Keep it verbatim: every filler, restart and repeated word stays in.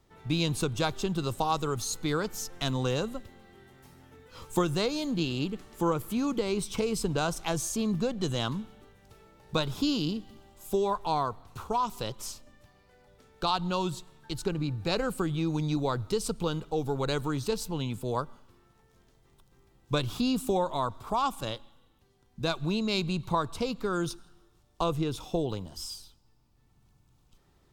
Be in subjection to the Father of spirits and live? For they indeed for a few days chastened us as seemed good to them, but he, for our profit, God knows it's going to be better for you when you are disciplined over whatever he's disciplining you for, but he for our profit, that we may be partakers of his holiness.